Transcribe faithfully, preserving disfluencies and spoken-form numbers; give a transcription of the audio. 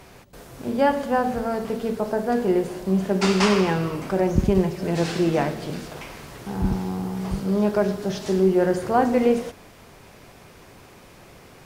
Я связываю такие показатели с несоблюдением карантинных мероприятий. Мне кажется, что люди расслабились.